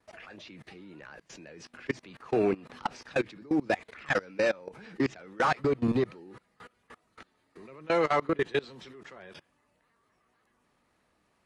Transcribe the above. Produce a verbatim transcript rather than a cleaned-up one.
crunchy peanuts and those crispy corn puffs coated with all that caramel. It's a right good nibble. You'll never know how good it is until you try it.